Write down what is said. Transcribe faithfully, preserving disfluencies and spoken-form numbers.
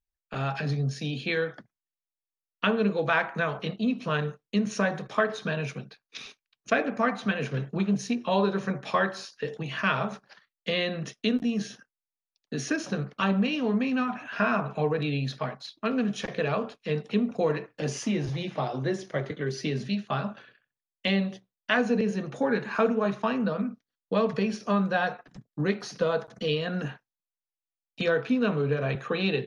uh, as you can see here. I'm going to go back now in ePlan inside the parts management. Inside the parts management, we can see all the different parts that we have. And in these the system, I may or may not have already these parts. I'm going to check it out and import a C S V file, this particular C S V file. And as it is imported, how do I find them? Well, based on that rix.an E R P number that I created.